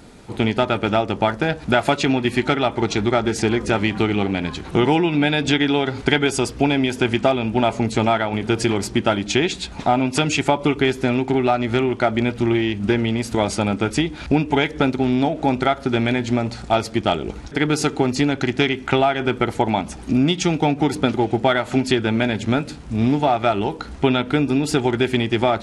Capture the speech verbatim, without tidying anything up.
Oportunitatea, pe de altă parte, de a face modificări la procedura de selecție a viitorilor manageri. Rolul managerilor, trebuie să spunem, este vital în buna funcționare a unităților spitalicești. Anunțăm și faptul că este în lucru la nivelul Cabinetului de Ministru al Sănătății un proiect pentru un nou contract de management al spitalelor. Trebuie să conțină criterii clare de performanță. Niciun concurs pentru ocuparea funcției de management nu va avea loc până când nu se vor definitiva